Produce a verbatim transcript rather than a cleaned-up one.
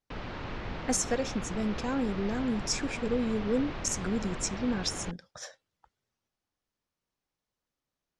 Asefrak n tbanka yella yettkukru yiwen seg wid yettilin ɣer tsenduqt.